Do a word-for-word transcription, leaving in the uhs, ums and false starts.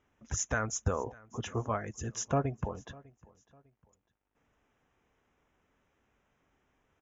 the standstill, which provides its starting point.